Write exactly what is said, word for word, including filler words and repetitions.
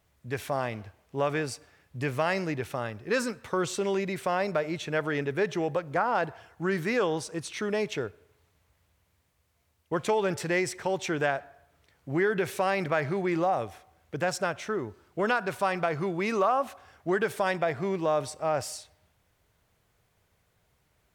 defined. Love is divinely defined. It isn't personally defined by each and every individual, but God reveals its true nature. We're told in today's culture that we're defined by who we love, but that's not true. We're not defined by who we love, we're defined by who loves us.